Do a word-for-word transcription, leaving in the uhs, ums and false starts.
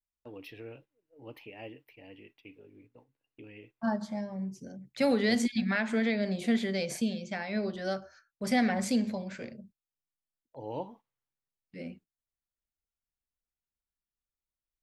我其实我挺爱挺爱这这个运动的，因为啊，这样子。其实我觉得，其实你妈说这个，你确实得信一下，因为我觉得我现在蛮信风水的。哦，对，